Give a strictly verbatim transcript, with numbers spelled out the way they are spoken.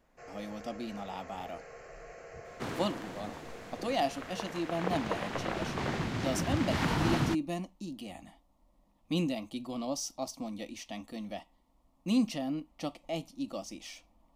Hajolt a béna lábára. Valóban, a tojások esetében nem lehetséges, de az emberek életében igen. Mindenki gonosz, azt mondja Isten könyve. Nincsen csak egy igaz is.